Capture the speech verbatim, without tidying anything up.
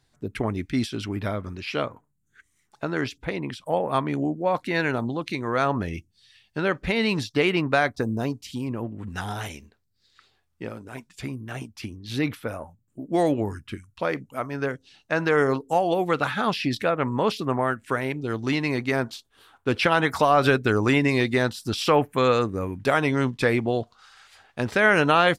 the twenty pieces we'd have in the show. And there's paintings all, I mean, we walk in and I'm looking around me, and there are paintings dating back to nineteen oh nine, you know, nineteen nineteen, Ziegfeld, World War Two, play. I mean, they're, and they're all over the house. She's got them. Most of them aren't framed. They're leaning against the china closet. They're leaning against the sofa, the dining room table. And Theron and I,